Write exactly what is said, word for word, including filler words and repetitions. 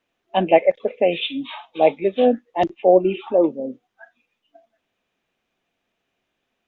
unlike expectations, like lizard and four-leaf clovers.